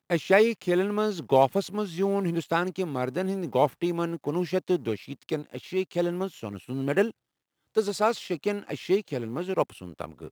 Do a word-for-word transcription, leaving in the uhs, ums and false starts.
ایشیٲیی کھیلن منٛز گولفَس منٛز زیوٗن ہندوستان کہِ مردن ہِنٛدِ گولف ٹیمن کنۄہ شیتھ تہٕ دُشیٖتھ کٮ۪ن ایشیٲیی کھیلن منٛز سۄنہٕ سُنٛد میڈل تہٕ زٕساس شے کٮ۪ن ایشیٲیی کھیلن منٛز رۄپہٕ سُنٛد تمغہٕ۔